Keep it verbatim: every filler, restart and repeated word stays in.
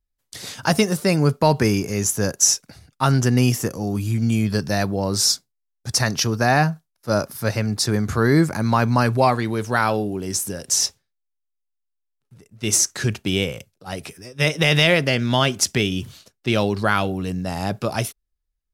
I think the thing with Bobby is that underneath it all, you knew that there was potential there for, for him to improve. And my, my worry with Raul is that th- this could be it. Like there, there, there, there might be the old Raul in there, but I